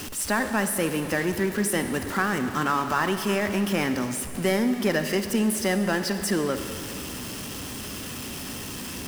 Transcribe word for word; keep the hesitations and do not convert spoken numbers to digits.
Start by saving thirty-three percent with Prime on all body care and candles. Then get a fifteen stem bunch of tulip.